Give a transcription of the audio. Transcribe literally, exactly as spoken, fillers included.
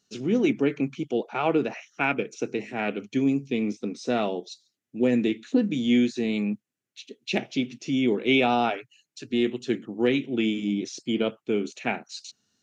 is really breaking people out of the habits that they had of doing things themselves when they could be using ChatGPT or A I to be able to greatly speed up those tasks.